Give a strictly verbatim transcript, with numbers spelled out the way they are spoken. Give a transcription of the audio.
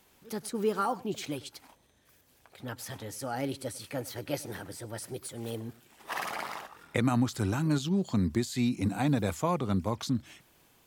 dazu wäre auch nicht schlecht. Knaps hatte es so eilig, dass ich ganz vergessen habe, sowas mitzunehmen. Emma musste lange suchen, bis sie in einer der vorderen Boxen